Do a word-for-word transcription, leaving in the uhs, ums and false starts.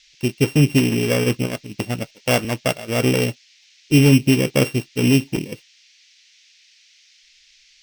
qué, qué sensibilidades nuevas empiezan a sacar, ¿no? Para darle identidad a sus películas.